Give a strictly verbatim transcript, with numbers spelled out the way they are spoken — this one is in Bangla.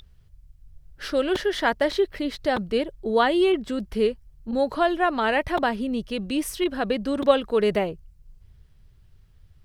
ষোলোশো সাতাশি খ্রিষ্টাব্দের ওয়াইয়ের যুদ্ধে মুঘলরা মারাঠা বাহিনীকে বিশ্রীভাবে দুর্বল করে দেয়।